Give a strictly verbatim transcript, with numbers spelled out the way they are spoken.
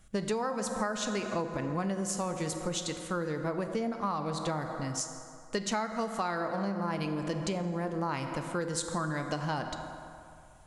The door was partially open. One of the soldiers pushed it further, but within all was darkness, the charcoal fire only lighting with a dim red light the furthest corner of the hut.